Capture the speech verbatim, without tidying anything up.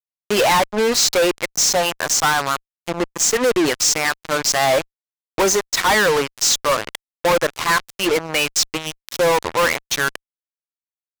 The Agnew State Insane Asylum in the vicinity of San Jose was entirely destroyed, more than half the inmates being killed or injured.